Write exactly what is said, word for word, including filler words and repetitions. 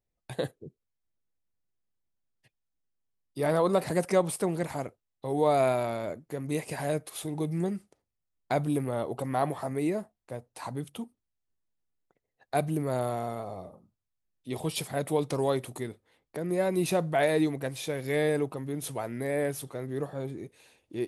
يعني هقول لك حاجات كده بسيطة من غير حرق. هو كان بيحكي حياة سول جودمان قبل ما، وكان معاه محامية كانت حبيبته، قبل ما يخش في حياة والتر وايت وكده. كان يعني شاب عادي وما كانش شغال، وكان بينصب على الناس، وكان بيروح ي-